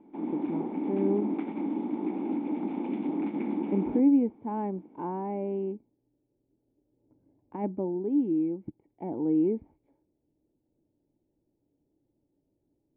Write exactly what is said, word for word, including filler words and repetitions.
In previous times, I, I believed, at least,